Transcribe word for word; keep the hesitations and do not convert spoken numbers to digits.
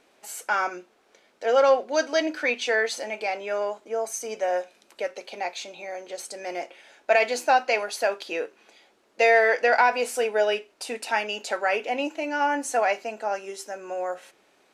Um, they're little woodland creatures, and again, you'll you'll see the get the connection here in just a minute. But I just thought they were so cute. They're they're obviously really too tiny to write anything on, so I think I'll use them more